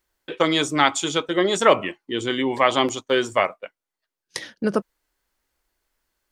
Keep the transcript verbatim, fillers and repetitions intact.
to nie znaczy, że tego nie zrobię, jeżeli uważam, że to jest warte. No to